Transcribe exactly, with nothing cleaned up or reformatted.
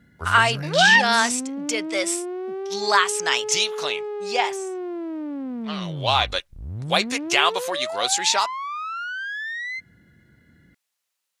I just did this last night. Deep clean? Yes. I don't know why, but wipe it down before you grocery shop?